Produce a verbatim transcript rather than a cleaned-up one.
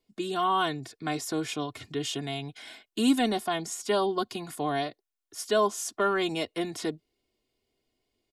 beyond my social conditioning, even if I'm still looking for it, still spurring it into